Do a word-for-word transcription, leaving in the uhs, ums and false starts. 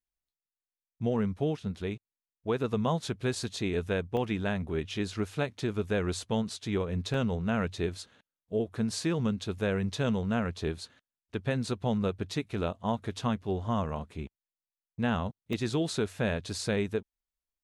More importantly, whether the multiplicity of their body language is reflective of their response to your internal narratives, or concealment of their internal narratives, depends upon their particular archetypal hierarchy. Now, it is also fair to say that